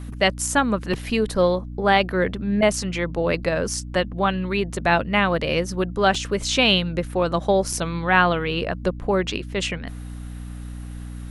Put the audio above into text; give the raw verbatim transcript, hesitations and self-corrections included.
that some of the futile, laggard messenger boy ghosts that one reads about nowadays would blush with shame before the wholesome raillery of the porgy fishermen.